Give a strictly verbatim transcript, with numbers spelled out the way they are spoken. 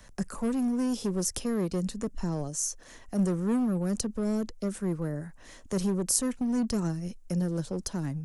Accordingly he was carried into the palace, and the rumor went abroad everywhere that he would certainly die in a little time.